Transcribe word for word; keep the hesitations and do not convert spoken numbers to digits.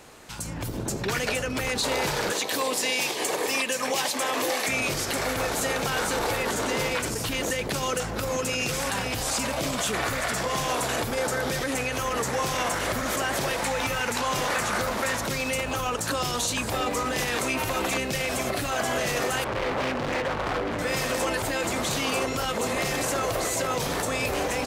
Wanna get a mansion, a jacuzzi, a theater to watch my movies, couple whips and lots of fancy things. The kids they call the Goonies. I see the future, crystal ball, mirror, mirror hanging on the wall. Who the fly white boy of the mall? Got your girlfriend screening all the calls. She bubbling, we fucking and you cuddling like baby with a band. I wanna tell you she in love with him, so so we ain't